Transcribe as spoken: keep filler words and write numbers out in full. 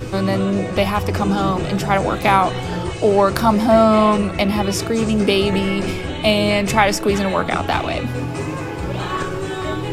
And then they have to come home and try to work out, or come home and have a screaming baby and try to squeeze in a workout that way.